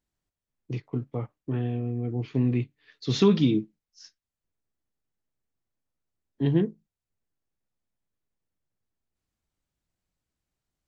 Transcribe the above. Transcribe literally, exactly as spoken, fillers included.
Disculpa, me, me confundí. Suzuki. Ujú.